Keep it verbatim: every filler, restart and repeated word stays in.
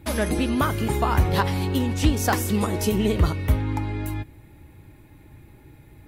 Lord be magnified in Jesus' mighty name.